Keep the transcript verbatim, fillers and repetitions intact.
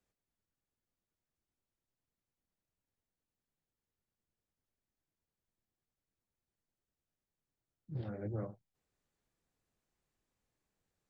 Ah, legal.